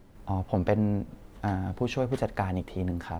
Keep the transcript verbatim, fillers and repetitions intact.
อ๋อผมเป็นผู้ช่วยผู้จัดการอีกทีหนึ่งครับ